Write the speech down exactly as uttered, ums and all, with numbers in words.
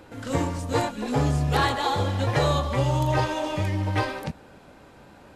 Goes the blues right out of the